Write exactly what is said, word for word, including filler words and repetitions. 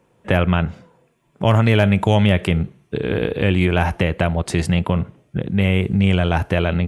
Onhan niillä niin kuin omiakin öljylähteitä, mutta siis niin kuin ne ei niillä lähteillä niin